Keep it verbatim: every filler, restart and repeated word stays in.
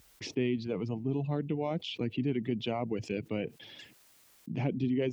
stage that was a little hard to watch. Like, he did a good job with it, but how, did you guys